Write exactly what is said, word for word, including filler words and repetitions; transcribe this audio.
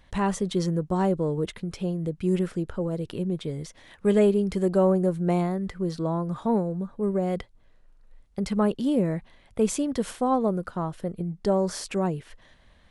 passages in the Bible which contain the beautifully poetic images relating to the going of man to his long home were read, and to my ear they seemed to fall on the coffin in dull strife,